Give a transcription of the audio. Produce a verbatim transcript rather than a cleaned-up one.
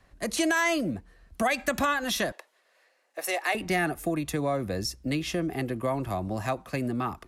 It's your name. Break the partnership. If they're eight down at forty-two overs, Neesham and de Grandhomme will help clean them up,